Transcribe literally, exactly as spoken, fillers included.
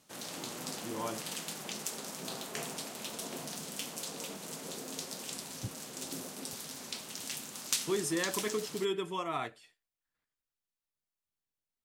de óleo. Pois é, como é que eu descobri o Dvorak?